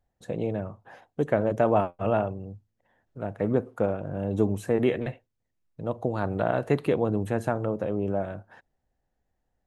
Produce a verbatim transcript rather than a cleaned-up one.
sẽ như nào. Với cả người ta bảo là là cái việc ờ, dùng xe điện này nó không hẳn đã tiết kiệm hơn dùng xe xăng đâu, tại vì là